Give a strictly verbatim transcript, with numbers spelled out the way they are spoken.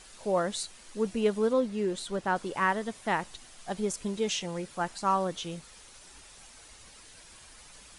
course, would be of little use without the added effect of his condition reflexology.